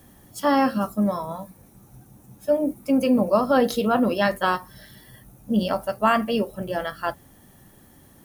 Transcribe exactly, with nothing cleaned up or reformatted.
ใช่ค่ะคุณหมอ ซึ่งจริง ๆ หนูก็เคยคิดว่า หนูอยากจะหนีออกจากบ้านไปอยู่คนเดียวนะคะ